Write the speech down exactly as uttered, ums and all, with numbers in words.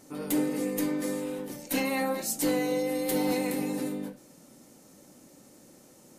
Every step